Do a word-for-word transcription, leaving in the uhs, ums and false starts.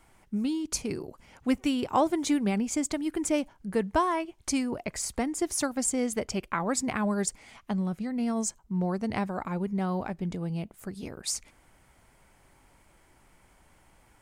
Me too. With the Olive and June Mani system, you can say goodbye to expensive services that take hours and hours and love your nails more than ever. I would know. I've been doing it for years.